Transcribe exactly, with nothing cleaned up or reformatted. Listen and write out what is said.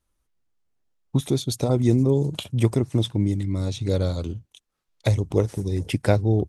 Justo eso estaba viendo. Yo creo que nos conviene más llegar al aeropuerto de Chicago